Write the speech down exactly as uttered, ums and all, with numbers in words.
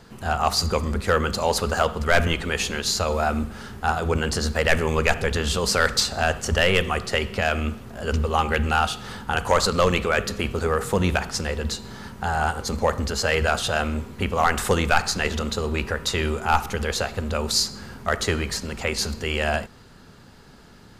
uh, Office of Government Procurement, also with the help of the Revenue Commissioners. So um, uh, I wouldn't anticipate everyone will get their digital cert uh, today. It might take um, a little bit longer than that. And of course, it'll only go out to people who are fully vaccinated. Uh, it's important to say that um, people aren't fully vaccinated until a week or two after their second dose, or two weeks in the case of the uh,